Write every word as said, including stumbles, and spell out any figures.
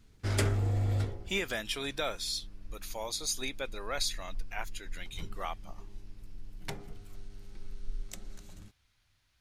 He eventually does, but falls asleep at the restaurant after drinking grappa.